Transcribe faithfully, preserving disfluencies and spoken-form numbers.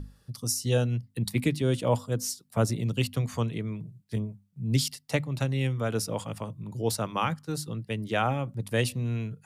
interessieren, entwickelt ihr euch auch jetzt quasi in Richtung von eben den Nicht-Tech-Unternehmen, weil das auch einfach ein großer Markt ist? Und wenn ja, mit welchen